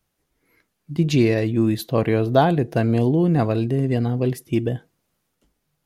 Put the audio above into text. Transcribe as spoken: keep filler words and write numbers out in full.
Didžiąją jų istorijos dalį tamilų nevaldė viena valstybė.